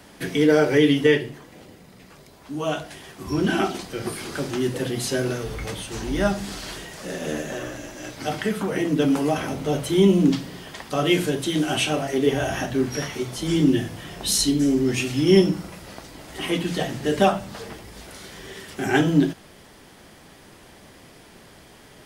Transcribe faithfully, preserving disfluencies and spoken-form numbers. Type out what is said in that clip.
إلى غير ذلك. وهنا في قضية الرسالة والرسولية أقف عند ملاحظات طريفة أشار إليها أحد الباحثين السيميولوجيين، حيث تحدث عن